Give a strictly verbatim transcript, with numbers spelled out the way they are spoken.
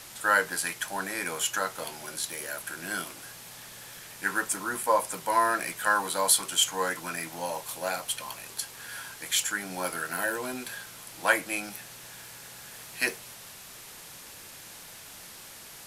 described as a tornado struck on Wednesday afternoon. It ripped the roof off the barn. A car was also destroyed when a wall collapsed on it. Extreme weather in Ireland. Lightning hit